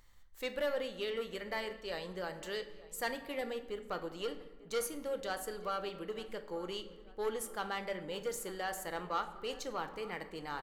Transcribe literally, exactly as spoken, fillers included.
பிப்ரவரி ஏழு, இரண்டாயிரத்தி ஐந்து அன்று சனிக்கிழமை பிற்பகுதியில் ஜெசிந்தோ டா சில்வாவை விடுவிக்கக் கோரி போலீஸ் கமாண்டர் மேஜர் சில்லா சரம்பா பேச்சுவார்த்தை நடத்தினார்.